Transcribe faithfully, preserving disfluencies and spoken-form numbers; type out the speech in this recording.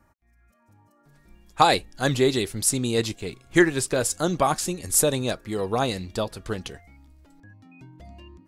Hi, I'm J J from See Me Educate, here to discuss unboxing and setting up your Orion Delta printer.